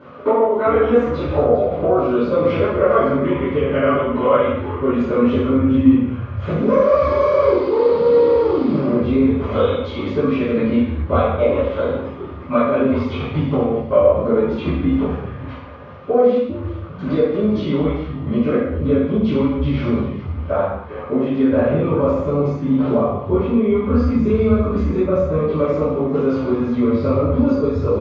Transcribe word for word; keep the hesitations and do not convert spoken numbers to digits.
Bom, cara, e esse tipo de coisa, estamos chegando para mais um vídeo aqui no canal do Gory. Hoje estamos chegando de... de elefante. Estamos chegando aqui by elephant. My galleristic people. Oh, galleristic people. Hoje, dia vinte e oito, vinte e oito, dia vinte e oito de junho, tá? Hoje é dia da renovação espiritual. Hoje eu pesquisei, eu pesquisei bastante, mas são poucas as coisas de hoje. São duas coisas só.